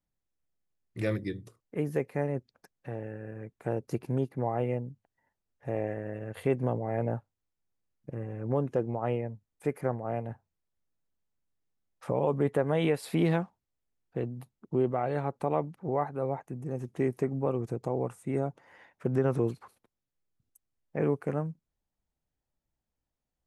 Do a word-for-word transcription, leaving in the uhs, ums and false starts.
جامد جدا. إذا كانت آه كتكنيك معين، آه خدمة معينة، آه منتج معين، فكرة معينة، فهو بيتميز فيها، فد- ويبقى عليها الطلب، وواحدة واحدة الدنيا تبتدي تكبر وتتطور فيها، فالدنيا تظبط. حلو الكلام.